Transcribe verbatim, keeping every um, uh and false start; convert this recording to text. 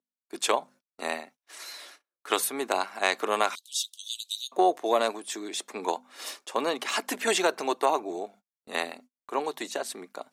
그쵸? 예. 그렇습니다. 예, 그러나 꼭 보관하고 싶은 거, 저는 이렇게 하트 표시 같은 것도 하고, 예, 그런 것도 있지 않습니까?